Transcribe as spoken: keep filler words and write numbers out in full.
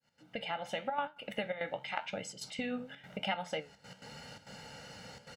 the cat will say rock. If the variable cat choice is two, the cat will say